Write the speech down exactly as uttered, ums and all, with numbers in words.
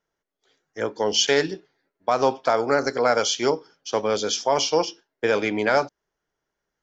El Consell va adoptar una declaració sobre els esforços per eliminar el terrorisme.